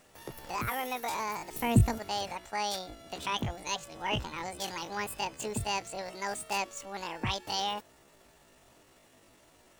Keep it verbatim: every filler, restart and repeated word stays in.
I remember uh, the first couple days I played, the tracker was actually working. I was getting like one step, two steps. It was no steps when they're right there.